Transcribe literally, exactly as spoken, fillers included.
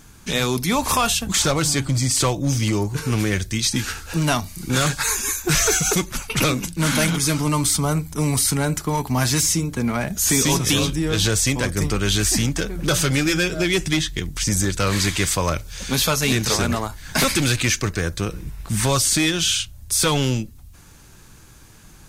É o Diogo Rocha. Gostavas de ser conhecido só o Diogo, no meio artístico? Não. Não? Pronto. Não tem, por exemplo, um nome sonante, um sonante como, como a Jacinta, não é? Sim, ou sim. A Jacinta, ou a cantora Jacinta, da família da, da Beatriz, que é preciso dizer, estávamos aqui a falar. Mas faz aí, então, anda lá. Então temos aqui os Perpétua, que vocês são